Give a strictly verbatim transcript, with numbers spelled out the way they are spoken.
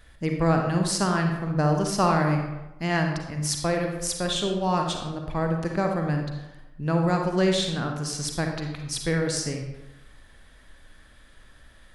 They brought no sign from Baldassare, and, in spite of special watch on the part of the government, no revelation of the suspected conspiracy.